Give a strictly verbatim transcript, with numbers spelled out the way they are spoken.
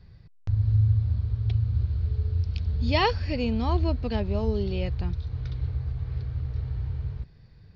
я хреново провел лето